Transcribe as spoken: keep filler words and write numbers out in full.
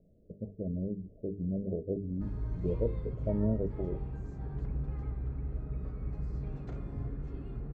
Confirmé, dispose du nombre réduit de restes crâniens retrouvés.